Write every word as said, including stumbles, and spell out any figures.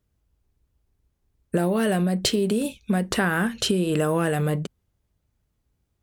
Lawala matidi matar tye i lawala madit.